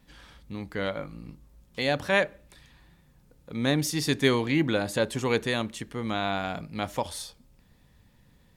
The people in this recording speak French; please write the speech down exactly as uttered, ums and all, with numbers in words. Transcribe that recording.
Donc, euh, et après, même si c'était horrible, ça a toujours été un petit peu ma, ma force.